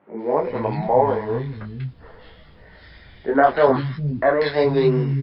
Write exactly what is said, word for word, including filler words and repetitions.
One in the morning. Did not film anything